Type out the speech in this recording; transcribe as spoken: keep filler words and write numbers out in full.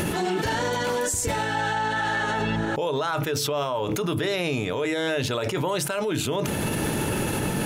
Olá, pessoal, tudo bem? Oi, Ângela, que bom estarmos juntos.